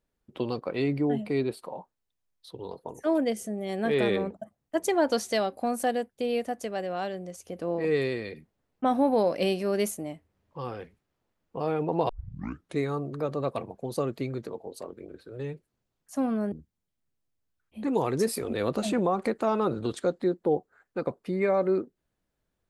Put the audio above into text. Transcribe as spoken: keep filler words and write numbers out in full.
と、なんか営業はい。系ですか？その中の。そうですね。なんかあの、え立場としてはコンサルっていう立場ではあるんですけえ、ど、ええ、まあ、ほぼ営業ですね。はい。あ、まあまあ、提案型だから、まあ、コンサルティングって言えばコンサルティングですよね。そうなんえ、でもあれでちすよね。私、はい。マーケターなんで、どっちかっていうと、なんか ピーアール